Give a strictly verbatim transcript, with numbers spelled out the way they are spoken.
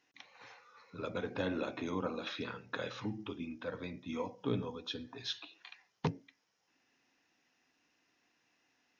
La bretella che ora l'affianca è frutto di interventi otto e novecenteschi.